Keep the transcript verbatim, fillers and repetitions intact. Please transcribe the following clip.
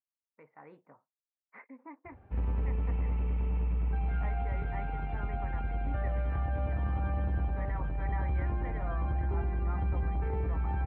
Pesadito. Hay que, hay que echarle con apetito, me imagino. Suena, suena bien, pero no apto para el estómago.